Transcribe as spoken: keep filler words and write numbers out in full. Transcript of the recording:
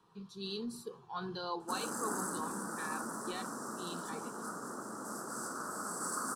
The genes on the Y chromosome have yet been identified.